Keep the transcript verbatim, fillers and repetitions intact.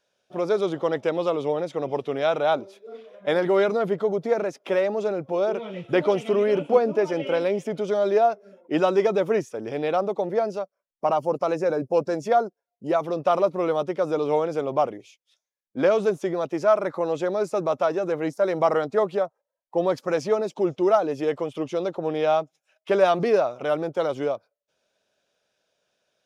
procesos y conectemos a los jóvenes con oportunidades reales. En el gobierno de Fico Gutiérrez creemos en el poder de construir puentes entre la institucionalidad y las ligas de freestyle, generando confianza para fortalecer el potencial y afrontar las problemáticas de los jóvenes en los barrios. Lejos de estigmatizar, reconocemos estas batallas de freestyle en Barrio Antioquia como expresiones culturales y de construcción de comunidad que le dan vida realmente a la ciudad.